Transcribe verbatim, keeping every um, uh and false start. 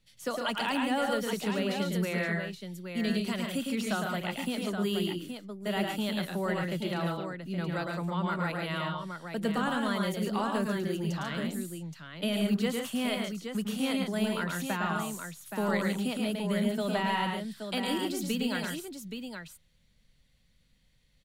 So, so like, I, I know those situations, those where, situations where, you know, you, you kind of kick yourself, yourself like, I can't believe that I can't afford a fifty dollar, you know, rug from Walmart right now. But the bottom line is we all go through lean times, and we just can't, we can't blame our spouse for it. We can't make them feel bad. And even just beating our, even just beating our